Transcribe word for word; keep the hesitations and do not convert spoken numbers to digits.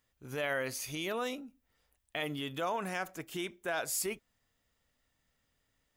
there is healing, and you don't have to keep that secret.